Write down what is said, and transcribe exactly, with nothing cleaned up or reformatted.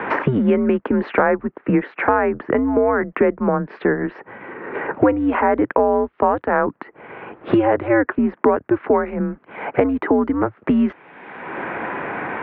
see and make him strive with fierce tribes and more dread monsters. When he had it all thought out, he had Heracles brought before him, and he told him of these